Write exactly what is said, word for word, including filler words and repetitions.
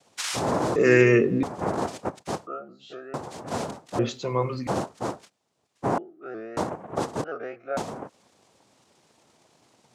Ee, şöyle karıştırmamız gerekiyor. Bekler.